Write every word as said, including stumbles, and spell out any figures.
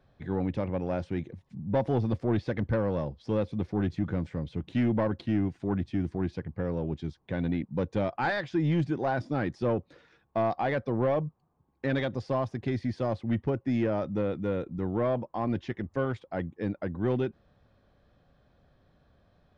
when we talked about it last week. Buffalo's in the forty-second parallel, so that's where the forty-two comes from. So Q, barbecue, forty-two, the forty-second parallel, which is kind of neat. But uh, I actually used it last night. So uh, I got the rub, and I got the sauce, the K C sauce. We put the uh, the the the rub on the chicken first. I and I grilled it.